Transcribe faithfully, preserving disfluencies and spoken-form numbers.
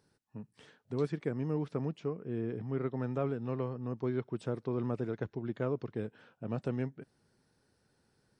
Debo decir que a mí me gusta mucho, eh, es muy recomendable, no, lo, no he podido escuchar todo el material que has publicado porque además también